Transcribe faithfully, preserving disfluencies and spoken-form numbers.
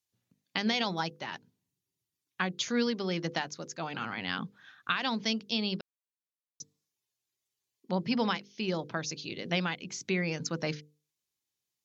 And they don't like that. I truly believe that that's what's going on right now. I don't think anybody, well, people might feel persecuted. They might experience what they feel.